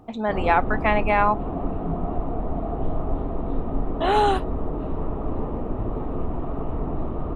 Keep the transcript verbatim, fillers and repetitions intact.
Phantom of the Opera kind of gal.